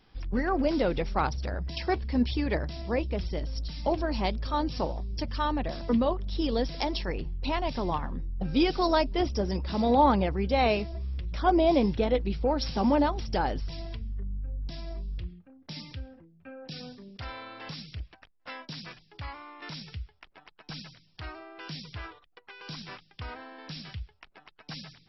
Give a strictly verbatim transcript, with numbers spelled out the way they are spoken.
rear window defroster, trip computer, brake assist, overhead console, tachometer, remote keyless entry, panic alarm. A vehicle like this doesn't come along every day. Come in and get it before someone else does.